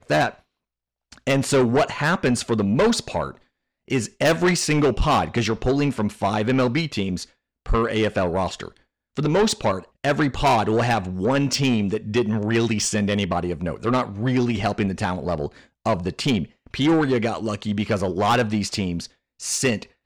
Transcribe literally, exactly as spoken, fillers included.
that. And so what happens for the most part is every single pod, because you're pulling from five M L B teams per A F L roster. For the most part, every pod will have one team that didn't really send anybody of note. They're not really helping the talent level of the team. Peoria got lucky because a lot of these teams sent